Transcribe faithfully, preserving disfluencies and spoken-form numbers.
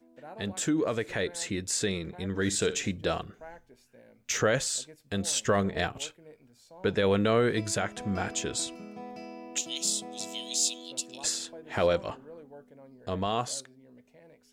and two other capes he had seen in research he'd done. Tress and Strung Out, but there were no exact matches. Tress was very similar to this, however. A mask,